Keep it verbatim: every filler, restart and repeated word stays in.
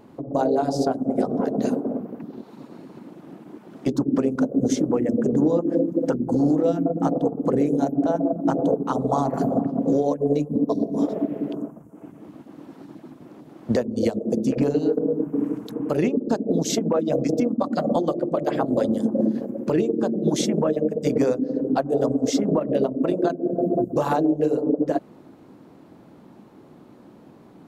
balasan yang ada. Itu peringkat musibah yang kedua, teguran atau peringatan atau amaran, warning Allah. Dan yang ketiga, peringkat musibah yang ditimpakan Allah kepada hambanya. Peringkat musibah yang ketiga adalah musibah dalam peringkat bala dan